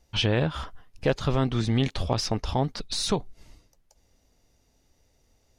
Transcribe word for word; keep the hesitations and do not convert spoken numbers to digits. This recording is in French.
Bergère quatre-vingt-douze mille trois cent trente Sceaux